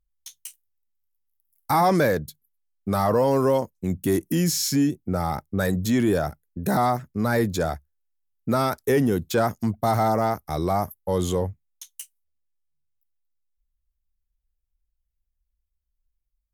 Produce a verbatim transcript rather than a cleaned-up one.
Ahmed na-arọ nrọ nke isi na Naịjirịa gaa Niger na-enyocha mpaghara ala ọzọ.